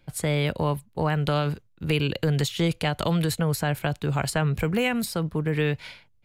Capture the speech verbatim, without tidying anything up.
sig och, och ändå vill understryka att om du snosar för att du har sömnproblem så borde du